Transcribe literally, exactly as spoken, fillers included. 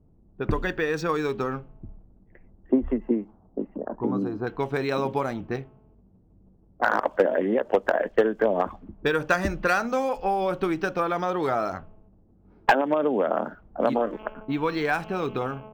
¿Te toca I P S hoy, doctor? Sí, sí, sí. sí, sí ¿Cómo se dice? Coferiado por ahí, ¿te? Ah, pero ahí pues ese es el trabajo. ¿Pero estás entrando o estuviste toda la madrugada? A la madrugada, a la ¿Y, madrugada. ¿Y bolleaste, doctor?